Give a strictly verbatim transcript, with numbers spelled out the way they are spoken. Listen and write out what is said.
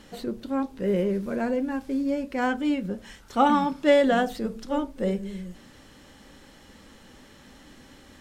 Soupe trempée, voilà les mariés qui arrivent, trempez la soupe trempée.